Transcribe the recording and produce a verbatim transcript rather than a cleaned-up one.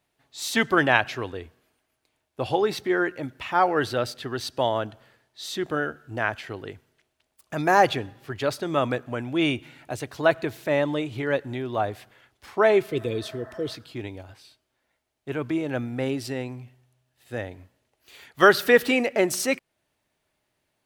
supernaturally. The Holy Spirit empowers us to respond supernaturally. Imagine for just a moment when we, as a collective family here at New Life, pray for those who are persecuting us. It'll be an amazing thing. Verse fifteen and sixteen.